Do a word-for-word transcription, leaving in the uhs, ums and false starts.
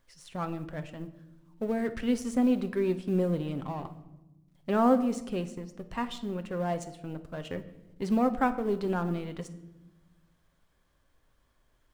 makes a strong impression, or where it produces any degree of humility and awe. In all of these cases, the passion which arises from the pleasure is more properly denominated as